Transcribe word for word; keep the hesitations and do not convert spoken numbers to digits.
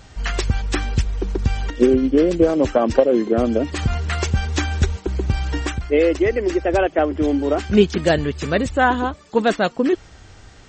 Njyewe ndi hano Kampala Uganda. Eh, je ndi mu gisagara cya Bujumbura. Ni ikiganiro kimara isaha kuva saa kumi